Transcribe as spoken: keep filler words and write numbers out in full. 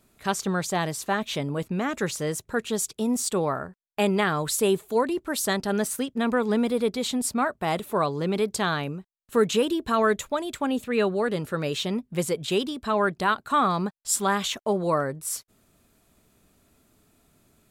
Customer satisfaction with mattresses purchased in-store. And now save forty percent on the Sleep Number limited edition smart bed for a limited time. For J D Power twenty twenty-three award information, visit j d power dot com slash awards.